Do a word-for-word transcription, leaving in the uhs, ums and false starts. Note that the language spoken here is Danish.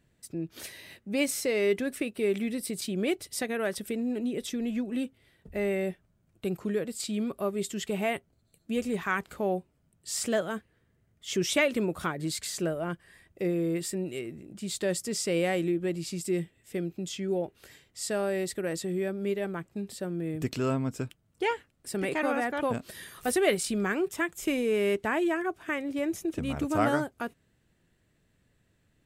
Hvis øh, du ikke fik øh, lyttet til time et, så kan du altså finde den niogtyvende juli, øh, den kulørte time, og hvis du skal have virkelig hardcore sladder, socialdemokratisk sladder, øh, sådan, øh, de største sager i løbet af de sidste femten til tyve år, så øh, skal du altså høre Middag og Magten, som... Øh, det glæder jeg mig til. Ja, som jeg ikke har været på. Ja. Og så vil jeg sige mange tak til dig, Jakob Heinl Jensen, fordi du var takker. med, og